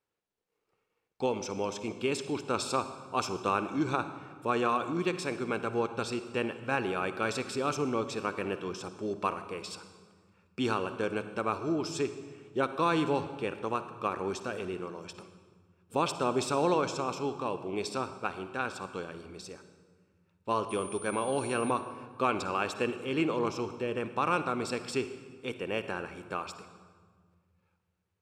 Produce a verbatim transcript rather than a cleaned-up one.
Komsomolskin keskustassa asutaan yhä vajaa yhdeksänkymmentä vuotta sitten väliaikaiseksi asunnoiksi rakennetuissa puuparakeissa. Pihalla törnöttävä huussi ja kaivo kertovat karuista elinoloista. Vastaavissa oloissa asuu kaupungissa vähintään satoja ihmisiä. Valtion tukema ohjelma kansalaisten elinolosuhteiden parantamiseksi etenee täällä hitaasti.